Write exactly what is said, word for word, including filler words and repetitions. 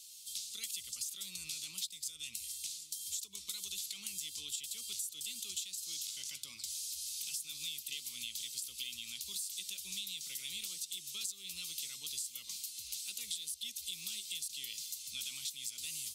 Практика построена на домашних заданиях. Чтобы поработать в команде и получить опыт, студенты участвуют в хакатонах. Основные требования при поступлении на курс – это умение программировать и базовые навыки работы с вебом, а также с гит и MySQL. На домашние задания